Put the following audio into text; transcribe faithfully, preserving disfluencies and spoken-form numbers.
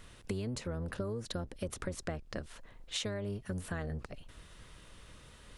The interim closed up its perspective, surely and silently.